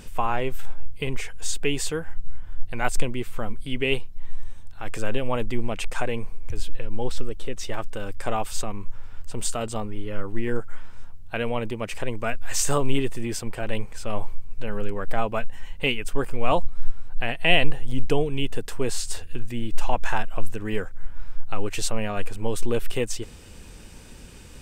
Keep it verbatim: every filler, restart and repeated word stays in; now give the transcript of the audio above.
five inch spacer, and that's going to be from eBay, because uh, I didn't want to do much cutting, because uh, most of the kits you have to cut off some some studs on the uh, rear. I didn't want to do much cutting, but I still needed to do some cutting, so it didn't really work out. But hey, it's working well, uh, and you don't need to twist the top hat of the rear, uh, which is something I like, because most lift kits you